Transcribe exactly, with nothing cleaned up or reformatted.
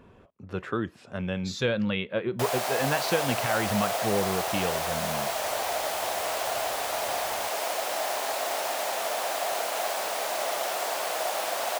the truth. And then certainly, uh, and that certainly carries a much broader appeal than.